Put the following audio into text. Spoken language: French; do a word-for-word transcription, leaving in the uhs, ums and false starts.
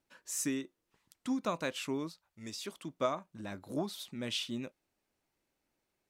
C'est tout un tas de choses, mais surtout pas la grosse machine